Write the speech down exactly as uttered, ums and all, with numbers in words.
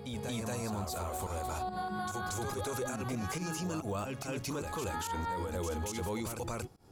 i Diamonds Are Forever. Dwupłytowy album Katie Melua Ultimate Collection pełen przebojów oparty